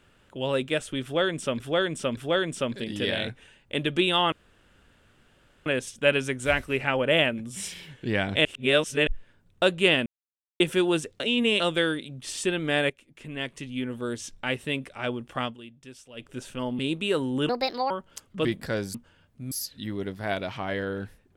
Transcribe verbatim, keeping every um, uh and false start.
well, I guess we've learned some, learned some, learned something today. Yeah. And to be honest, that is exactly how it ends. Yeah. And yes, again, if it was any other cinematic connected universe, I think I would probably dislike this film maybe a little bit more. But because you would have had a higher